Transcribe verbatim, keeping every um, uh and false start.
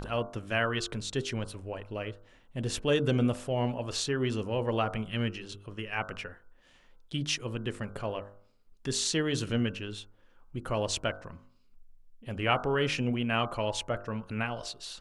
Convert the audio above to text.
out the various constituents of white light and displayed them in the form of a series of overlapping images of the aperture, each of a different color. This series of images we call a spectrum, and the operation we now call spectrum analysis.